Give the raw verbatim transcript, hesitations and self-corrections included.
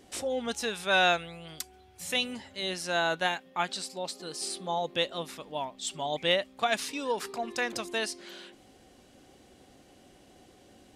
formative um, thing is uh, that I just lost a small bit of, well, small bit, quite a few of content of this